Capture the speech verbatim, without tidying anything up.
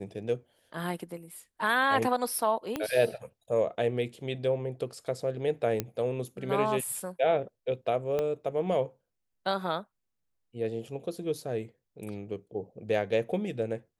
entendeu? Ai, que delícia. Ah, Aí, tava no sol. é, Ixi. tá, tá, aí meio que me deu uma intoxicação alimentar. Então, nos primeiros dias de Nossa. viajar, eu tava, tava mal. Aham. E a gente não conseguiu sair. Hum, Pô, B H é comida, né?